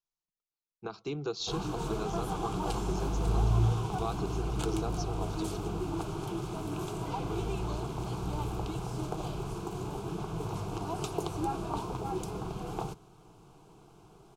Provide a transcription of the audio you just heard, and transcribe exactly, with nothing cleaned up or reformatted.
Nachdem das Schiff auf der Sandbank aufgesetzt hat, wartete die Besatzung auf die Flut.